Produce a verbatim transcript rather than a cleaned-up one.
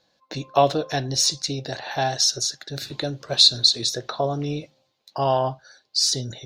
The other ethnicity that has a significant presence in the colony are Sindhi.